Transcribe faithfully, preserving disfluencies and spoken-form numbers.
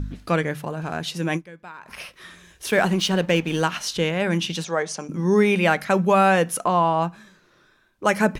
you've got to go follow her. She's a man. Go back through. I think she had a baby last year, and she just wrote some really like her words are like her